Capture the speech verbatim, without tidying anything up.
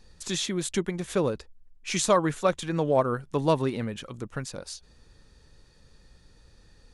Just as she was stooping to fill it, she saw reflected in the water the lovely image of the princess.